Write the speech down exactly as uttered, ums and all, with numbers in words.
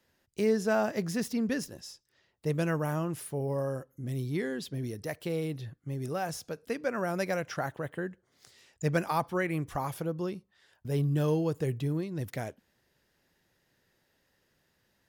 is uh, existing business. They've been around for many years, maybe a decade, maybe less, but they've been around. They got a track record. They've been operating profitably. They know what they're doing. They've got